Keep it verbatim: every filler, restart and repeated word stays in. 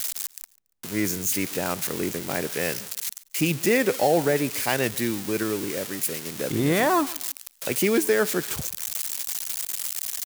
reasons deep down for leaving might have been. He did already kind of do literally everything in W W E. Yeah. Like, he was there for